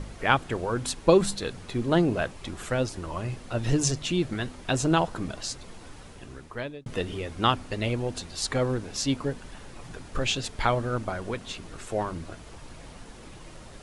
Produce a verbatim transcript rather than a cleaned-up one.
afterwards boasted to Lenglet du Fresnoy of his achievement as an alchemist, and regretted that he had not been able to discover the secret of the precious powder by which he performed